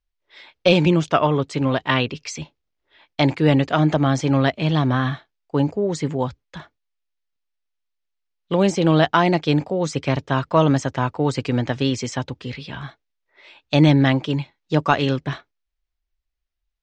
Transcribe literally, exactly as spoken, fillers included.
Ei minusta ollut sinulle äidiksi. En kyennyt antamaan sinulle elämää kuin kuusi vuotta. Luin sinulle ainakin kuusi kertaa kolmesataakuusikymmentäviisi satukirjaa. Enemmänkin joka ilta.